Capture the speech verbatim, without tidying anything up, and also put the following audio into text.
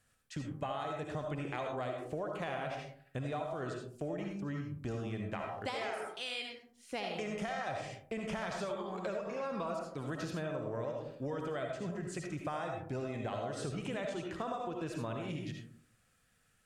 to buy the company outright for cash, and the offer is forty-three billion dollars. That is insane. In cash. In cash. So Elon Musk, the richest man in the world, worth around two hundred sixty-five billion dollars. So he can actually come up with this money. He